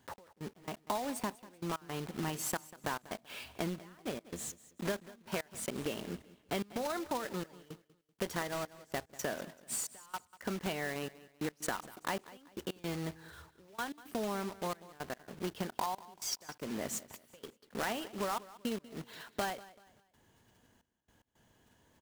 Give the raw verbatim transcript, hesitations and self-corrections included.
important, and I always have to remind myself about it, and that is the comparison game. And more importantly, the title of this episode, Stop Comparing Yourself. I think in one form or another, we can all be stuck in this state, right? We're all human, but